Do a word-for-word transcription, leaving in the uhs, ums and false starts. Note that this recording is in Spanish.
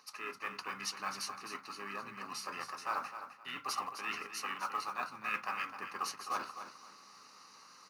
que dentro de mis planes o proyectos de vida a mí me gustaría casarme. Y pues como te dije, soy una persona netamente heterosexual.